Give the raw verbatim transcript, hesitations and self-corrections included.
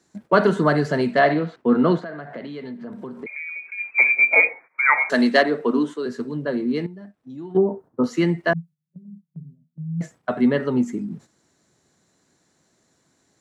Cuatro sumarios sanitarios por no usar mascarilla en el transporte sanitarios por uso de segunda vivienda y hubo doscientas a primer domicilio.